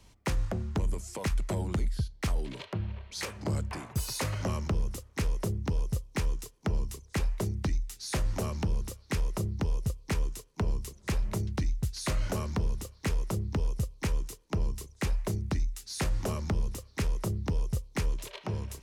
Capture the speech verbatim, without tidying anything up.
Motherfuck the police. Hold up, suck my dick. Suck my mother, mother, mother, mother, motherfucking dick. Suck my mother, mother, mother, mother, motherfucking dick. Suck my mother, mother, mother, mother, motherfucking dick. Suck my mother, mother, mother, mother, mother.